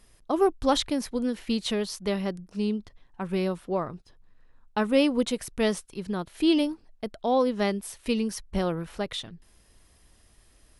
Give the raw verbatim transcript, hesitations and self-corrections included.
Over Plushkin's wooden features there had gleamed a ray of warmth, a ray which expressed, if not feeling, at all events, feeling's pale reflection.